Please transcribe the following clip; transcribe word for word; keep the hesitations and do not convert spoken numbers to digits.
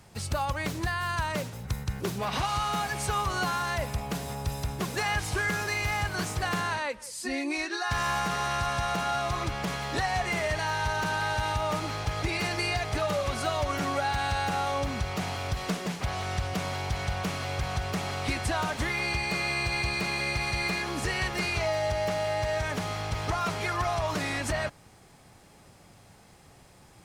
Starry night, with my heart and soul alive, we'll dance through the endless night. Sing it loud, let it out, hear the echoes all around. Guitar dreams in the air, rock and roll is everywhere.